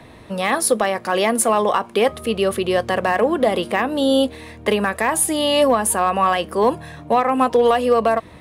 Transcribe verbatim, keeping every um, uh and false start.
supaya kalian selalu update video-video terbaru dari kami. Terima kasih. Wassalamualaikum warahmatullahi wabarakatuh.